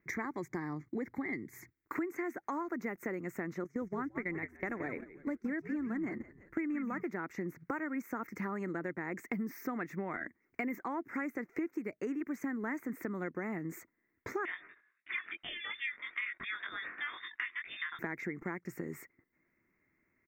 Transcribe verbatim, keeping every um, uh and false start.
Travel style with Quince. Quince has all the jet-setting essentials you'll want for your next getaway, like European linen, premium luggage options, buttery soft Italian leather bags, and so much more. And is all priced at fifty to eighty percent less than similar brands. Plus, manufacturing practices.